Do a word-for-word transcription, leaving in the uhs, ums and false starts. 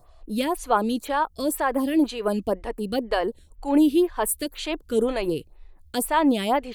या स्वामीच्या असाधारण जीवनपद्धतीबद्दल कुणीही हस्तक्षेप करू नये, असा न्यायाधीशांनी